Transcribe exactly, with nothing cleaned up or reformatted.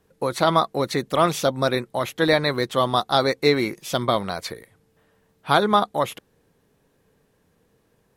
ઓછામાં ઓછી ત્રણ સબમરીન ઓસ્ટ્રેલિયાને વેચવામાં આવે એવી સંભાવના છે. હાલમાં ઓસ્ટ્રેલિયા